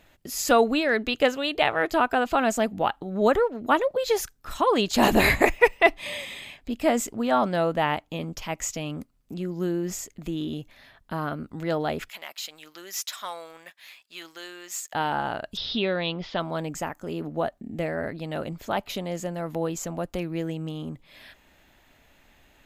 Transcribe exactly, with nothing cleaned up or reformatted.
so weird because we never talk on the phone. I was like, what, what are, why don't we just call each other? Because we all know that in texting, you lose the um, real life connection. You lose tone. You lose uh, hearing someone exactly what their, you know, inflection is in their voice and what they really mean.